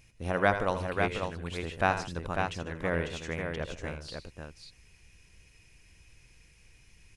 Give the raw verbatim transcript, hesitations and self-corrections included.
They had a rapid altercation in which they fastened upon each other various strange epithets.